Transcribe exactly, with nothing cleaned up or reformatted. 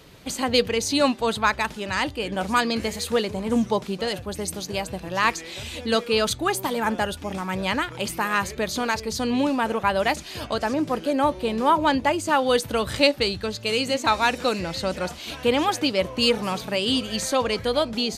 Esa depresión postvacacional que normalmente se suele tener un poquito después de estos días de relax, lo que os cuesta levantaros por la mañana, estas personas que son muy madrugadoras, o también, ¿por qué no?, que no aguantáis a vuestro jefe y que os queréis desahogar con nosotros. Queremos divertirnos, reír y sobre todo disfrutar